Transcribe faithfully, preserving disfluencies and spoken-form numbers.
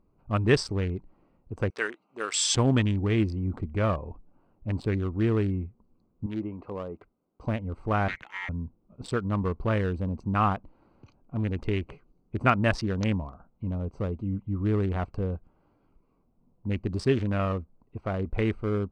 On this slate, it's like there there are so many ways that you could go, and so you're really needing to like plant your flag on a certain number of players, and it's not I'm going to take it's not Messi or Neymar. You know, it's like you, you really have to make the decision of, if I pay for